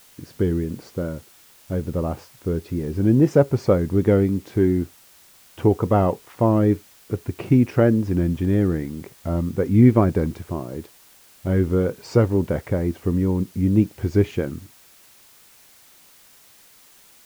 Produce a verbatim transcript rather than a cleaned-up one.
experienced uh, over the last thirty years. And in this episode, we're going to talk about five of the key trends in engineering um, that you've identified over several decades from your unique position.